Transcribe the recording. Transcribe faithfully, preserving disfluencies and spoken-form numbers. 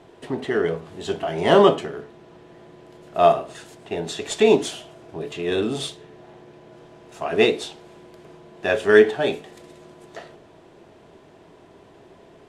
material is a diameter of ten sixteenths, which is five eighths. That's very tight.